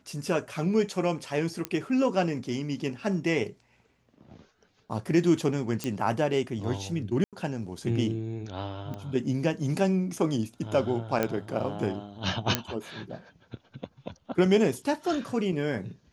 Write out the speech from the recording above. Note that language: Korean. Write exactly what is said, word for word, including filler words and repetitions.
진짜 강물처럼 자연스럽게 흘러가는 게임이긴 한데, 아, 그래도 저는 왠지 나달의 그 열심히 어, 노력하는 모습이 음, 좀 더 아, 인간, 인간성이 있, 있다고 봐야 될까요? 네. 아, 너무 좋았습니다. 그러면은 스테픈 커리는